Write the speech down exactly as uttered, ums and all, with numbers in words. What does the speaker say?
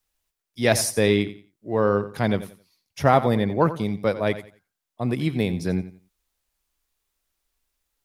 yes, they were kind of traveling and working, but like on the evenings and